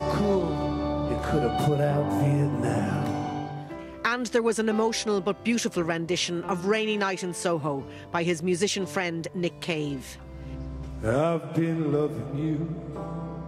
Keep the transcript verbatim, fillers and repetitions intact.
Cool, you could have put out Vietnam. And there was an emotional but beautiful rendition of Rainy Night in Soho by his musician friend Nick Cave. I've been loving you